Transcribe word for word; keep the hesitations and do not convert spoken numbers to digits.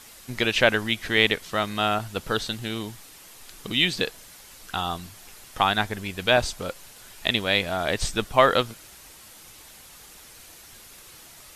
I'm gonna try to recreate it from uh, the person who who used it. Um, probably not gonna be the best, but anyway, uh, it's the part of